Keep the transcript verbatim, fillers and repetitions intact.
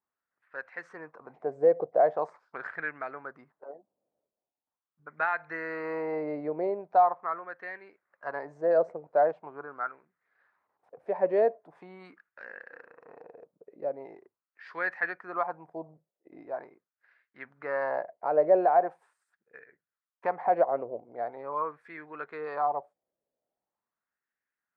فتحس ان انت انت ازاي كنت عايش اصلا من غير المعلومه دي، فاهم؟ ب- بعد يومين تعرف معلومه تاني، انا ازاي اصلا كنت عايش من غير المعلومه دي. في حاجات وفي آه، يعني شويه حاجات كده الواحد المفروض يعني يبقى على الاقل عارف آه، كام حاجه عنهم. يعني هو في يقول لك ايه، يعرف